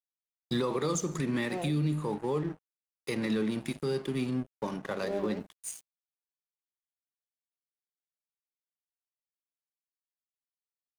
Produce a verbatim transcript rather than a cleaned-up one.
Logró su primer y único gol en el Olímpico de Turín contra la Juventus.